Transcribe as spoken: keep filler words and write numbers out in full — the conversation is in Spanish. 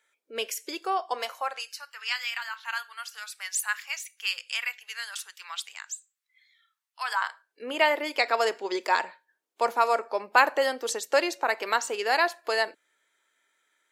¿Me explico? O mejor dicho, te voy a leer al azar algunos de los mensajes que he recibido en los últimos días. Hola, mira el reel que acabo de publicar. Por favor, compártelo en tus stories para que más seguidoras puedan...